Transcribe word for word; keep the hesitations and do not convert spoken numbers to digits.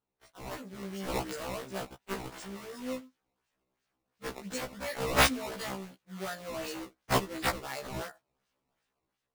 There is more than one way to survive.